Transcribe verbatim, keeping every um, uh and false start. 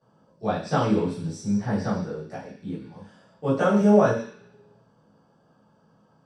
晚上有什么心态上的改变吗？我当天晚